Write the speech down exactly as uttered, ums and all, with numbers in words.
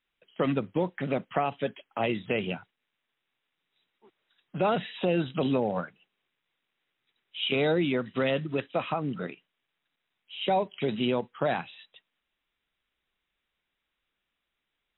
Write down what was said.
from the book of the prophet Isaiah. Thus says the Lord, share your bread with the hungry, shelter the oppressed,